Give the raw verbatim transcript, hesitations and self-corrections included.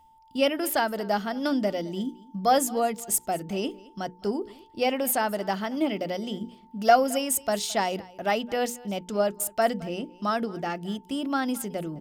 ಎರಡು ಸಾವಿರದ ಹನ್ನೊಂದರಲ್ಲಿ ಬಝ್‌ವರ್ಡ್ಸ್ ಸ್ಪರ್ಧೆ ಮತ್ತು ಎರಡು ಸಾವಿರದ ಹನ್ನೆರಡರಲ್ಲಿ ಗ್ಲೌಸೆಸ್ಪರ್ಶೈರ್ ರೈಟರ್ಸ್ ನೆಟ್‌ವರ್ಕ್ ಸ್ಪರ್ಧೆ ಮಾಡುವುದಾಗಿ ತೀರ್ಮಾನಿಸಿದರು.